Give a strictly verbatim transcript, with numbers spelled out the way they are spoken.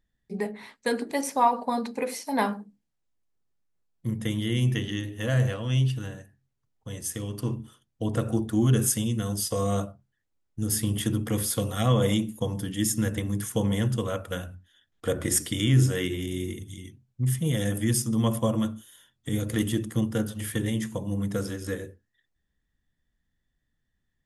vida, tanto pessoal quanto profissional. Entendi, entendi. É, realmente, né? Conhecer outro, outra cultura, assim, não só no sentido profissional aí, como tu disse, né? Tem muito fomento lá para para pesquisa e, e, enfim, é visto de uma forma, eu acredito que um tanto diferente, como muitas vezes é